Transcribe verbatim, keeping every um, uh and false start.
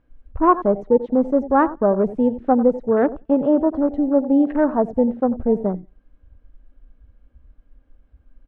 Profits which Missus Blackwell received from this work enabled her to relieve her husband from prison.